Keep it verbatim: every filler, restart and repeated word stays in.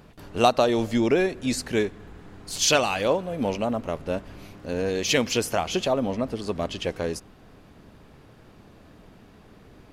Latają wióry, iskry strzelają, no i można naprawdę się przestraszyć, ale można też zobaczyć, jaka jest